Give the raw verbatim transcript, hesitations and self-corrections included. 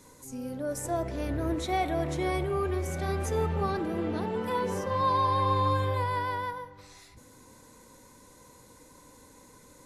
Sì, lo so che non c'è dolce in uno stanzo quando manca il sole.